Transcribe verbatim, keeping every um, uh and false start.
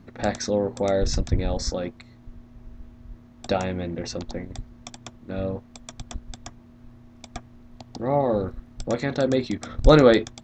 Paxel requires something else like diamond or something. No. Roar. Why can't I make you? Well, anyway,